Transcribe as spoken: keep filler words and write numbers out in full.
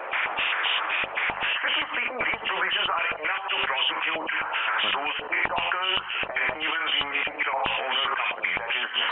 Strictly speaking, these provisions are enough to prosecute those doctors and even the shop owner companies, that is